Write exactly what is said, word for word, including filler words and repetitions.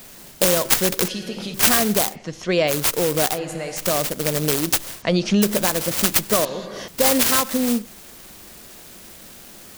in Oxford, if you think you can get the three A's or the A's and A stars that we're going to need, and you can look at that as a future goal, then how can